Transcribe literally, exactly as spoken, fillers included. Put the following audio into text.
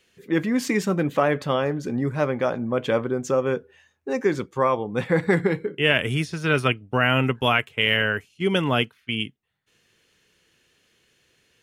If you see something five times and you haven't gotten much evidence of it, I think there's a problem there. Yeah, he says it has like brown to black hair, human-like feet.